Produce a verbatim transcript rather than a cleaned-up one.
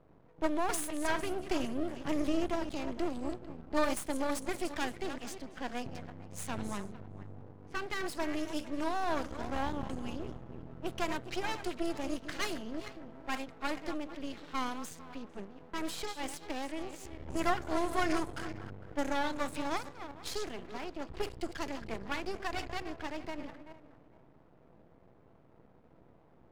The most loving thing a leader can do, though it's the most difficult thing, is to correct someone. Sometimes when we ignore wrongdoing, it can appear to be very kind, but it ultimately harms people. I'm sure as parents, you don't overlook the wrong of your children, right? You're quick to correct them. Why do you correct them? You correct them